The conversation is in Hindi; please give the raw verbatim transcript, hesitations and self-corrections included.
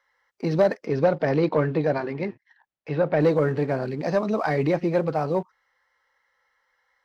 इस बार इस बार पहले ही कॉन्ट्री करा लेंगे. इस बार पहले ही कॉन्ट्री करा लेंगे. अच्छा मतलब आइडिया फिगर बता दो.